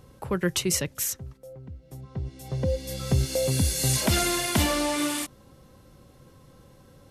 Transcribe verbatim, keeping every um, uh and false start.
quarter to six.